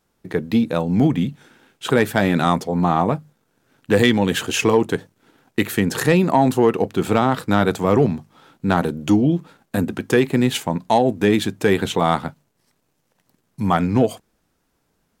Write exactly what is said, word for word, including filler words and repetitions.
D L Moody schreef hij een aantal malen: de hemel is gesloten. Ik vind geen antwoord op de vraag naar het waarom, naar het doel en de betekenis van al deze tegenslagen. Maar nog